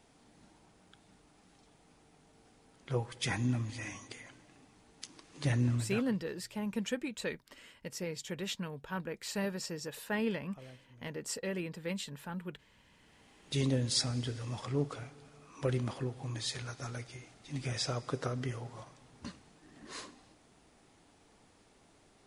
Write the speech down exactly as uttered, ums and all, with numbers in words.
लोग जहन्नम जाएंगे। New Zealanders can contribute to. It says traditional public services are failing and its early intervention fund would... जिन इंसान जो मखलूक है, बड़ी मखलूकों में से अल्लाह ताला की, जिनका हिसाब किताब भी होगा,